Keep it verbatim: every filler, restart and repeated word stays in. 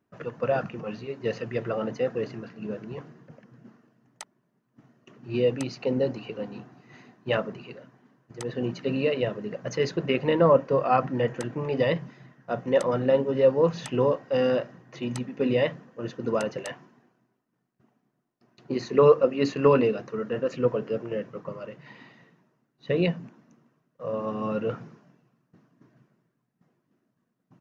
आपके ऊपर है, आपकी मर्जी है, जैसे भी आप लगाना चाहें, कोई ऐसी मसले की बात नहीं है। ये अभी इसके अंदर दिखेगा नहीं, यहाँ पर दिखेगा। जब इसको नीचे लगेगा यहाँ पर दिखेगा। अच्छा, इसको देखने ना और तो आप नेटवर्किंग में जाएँ, अपने ऑनलाइन को जो है वो स्लो थ्री जी बी पे ले आएँ और इसको दोबारा चलाएँ। ये स्लो, अब ये स्लो लेगा, थोड़ा डाटा स्लो करते हैं अपने नेटवर्क को हमारे, सही है। और